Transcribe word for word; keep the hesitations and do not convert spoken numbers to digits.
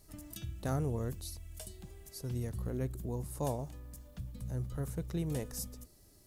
downwards so the acrylic will fall, and perfectly mixed.